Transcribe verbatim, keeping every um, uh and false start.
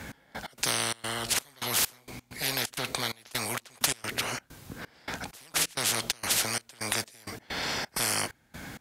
Одоо зохион байгуулсан энэ ажлууд маань нэгэн үр дүнтэй явж байгаа. Тийм учраас одоо бас өнөөдөр ингээд ийм